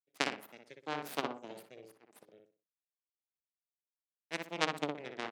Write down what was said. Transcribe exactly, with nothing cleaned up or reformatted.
To clarify those things, actually, that's what I'm talking about.